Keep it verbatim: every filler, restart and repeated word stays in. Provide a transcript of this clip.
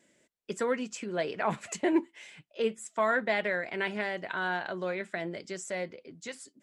it's already too late. Often it's far better. And I had uh, a lawyer friend that just said, just